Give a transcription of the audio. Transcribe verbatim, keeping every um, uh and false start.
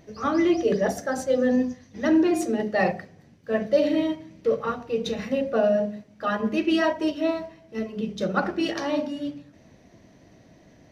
आंवले के रस का सेवन लंबे समय तक करते हैं तो आपके चेहरे पर कांति भी आती है, यानी कि चमक भी आएगी